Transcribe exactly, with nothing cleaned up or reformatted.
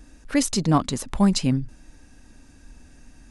Chris did not disappoint him.